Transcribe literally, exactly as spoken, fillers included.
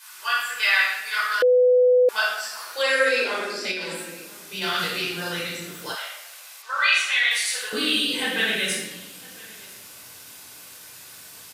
Once again, we don't really much clarity on the table beyond it being related to the play. Marie's marriage to the we had been against